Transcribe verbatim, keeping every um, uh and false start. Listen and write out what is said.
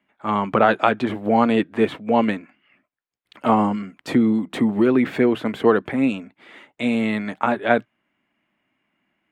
Um, but I, I just wanted this woman um, to to really feel some sort of pain. And I, I